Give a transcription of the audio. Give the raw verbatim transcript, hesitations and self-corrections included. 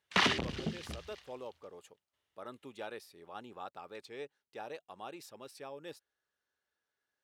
એ વખતે સતત follow up કરો છો, પરંતુ જ્યારે સેવાની વાત આવે છે, ત્યારે અમારી સમસ્યાઓને